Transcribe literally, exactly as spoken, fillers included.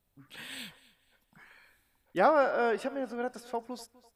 Ja, aber äh, ich habe mir so gedacht, dass V Plus